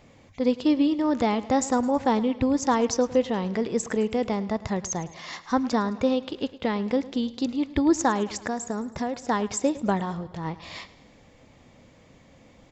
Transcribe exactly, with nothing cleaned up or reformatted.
तो देखिए we know that the some of any two sides of A triangle is greater than the third side. हम जानते हैं कि एक ट्राइंगल की किन्हीं टू साइड्स का सम थर्ड साइड से बड़ा होता है।